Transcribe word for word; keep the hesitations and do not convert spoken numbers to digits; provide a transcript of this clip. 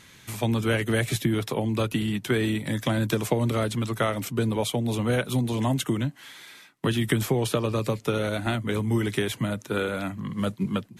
van het werk weggestuurd omdat hij twee kleine telefoondraadjes met elkaar aan het verbinden was zonder zijn, wer- zonder zijn handschoenen. Wat je je kunt voorstellen dat dat uh, heel moeilijk is met, uh, met, met